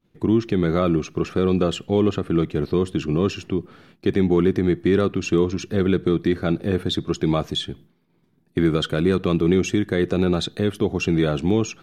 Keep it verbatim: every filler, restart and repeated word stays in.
μικρούς και μεγάλους, προσφέροντας όλος αφιλοκερδώς τις γνώσεις του και την πολύτιμη πείρα του σε όσους έβλεπε ότι είχαν έφεση προς τη μάθηση. Η διδασκαλία του Αντωνίου Σύρκα ήταν ένας εύστοχος συνδυασμός